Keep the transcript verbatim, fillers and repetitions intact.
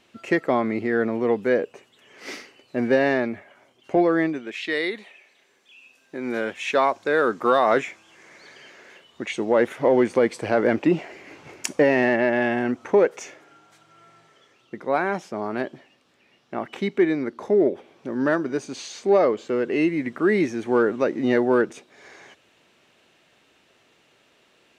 kick on me here in a little bit. And then pull her into the shade in the shop there, or garage, which the wife always likes to have empty, and put the glass on it. Now keep it in the cool. Now remember, this is slow, so at eighty degrees is where it, like you know where it's